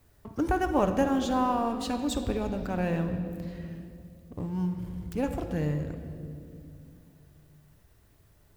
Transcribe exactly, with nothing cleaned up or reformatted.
Într-adevăr, deranja și a avut și o perioadă în care um, era foarte